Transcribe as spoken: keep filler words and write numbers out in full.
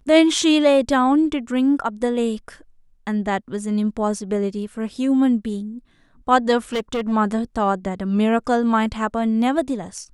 Then she lay down to drink of the lake, and that was an impossibility for a human being. But the afflicted mother thought that a miracle might happen nevertheless.